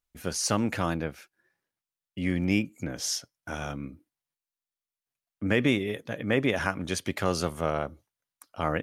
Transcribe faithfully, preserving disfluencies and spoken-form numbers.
for some kind of uniqueness. Um, maybe it, maybe it happened just because of uh, our